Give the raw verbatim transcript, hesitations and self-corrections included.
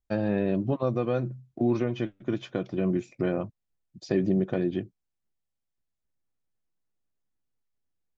Ee, buna da ben Uğurcan Çakır'ı çıkartacağım bir üstüne ya. Sevdiğim bir kaleci.